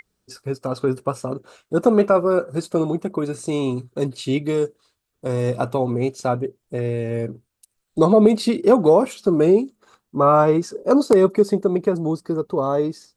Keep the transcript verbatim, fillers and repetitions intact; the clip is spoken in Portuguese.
ressuscitar as coisas do passado. Eu também tava ressuscitando muita coisa assim, antiga, é, atualmente, sabe? É, normalmente eu gosto também, mas eu não sei, é porque eu sinto também que as músicas atuais